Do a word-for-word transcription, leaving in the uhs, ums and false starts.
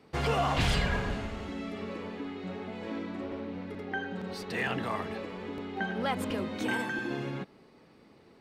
Stay on guard. Let's go get him.